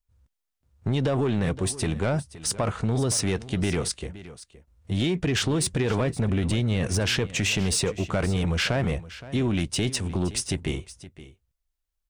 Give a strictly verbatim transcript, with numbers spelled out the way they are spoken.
Недовольная пустельга вспорхнула с ветки березки. Ей пришлось прервать наблюдение за шепчущимися у корней мышами и улететь вглубь степей.